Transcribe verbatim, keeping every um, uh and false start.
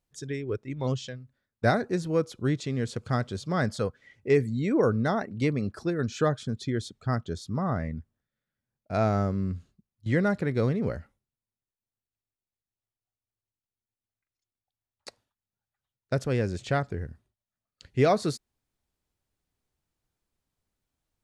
intensity, with emotion. That is what's reaching your subconscious mind. So if you are not giving clear instructions to your subconscious mind, um, you're not going to go anywhere. That's why he has this chapter here. He also